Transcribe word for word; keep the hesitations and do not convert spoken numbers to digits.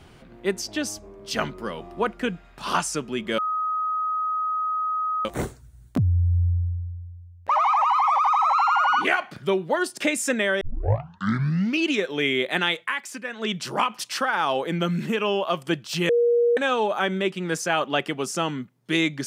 It's just jump rope. What could possibly go? Yep, the worst case scenario immediately, and I accidentally dropped trow in the middle of the gym. I know I'm making this out like it was some big